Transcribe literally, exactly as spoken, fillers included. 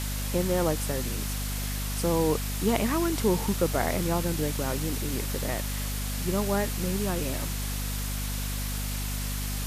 in their like thirties. So yeah, and I went to a hookah bar, and y'all gonna be like, wow, you're an idiot for that. You know what? Maybe I am.